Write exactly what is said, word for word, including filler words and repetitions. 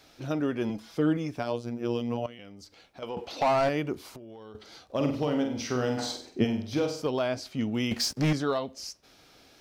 one hundred thirty thousand Illinoisans have applied for unemployment insurance in just the last few weeks. These are out.